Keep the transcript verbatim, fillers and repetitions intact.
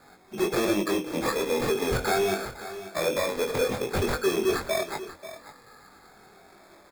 Zupełnie krótkim chodzą się w mieszkaniach, ale bardzo często wszystko idzie spać.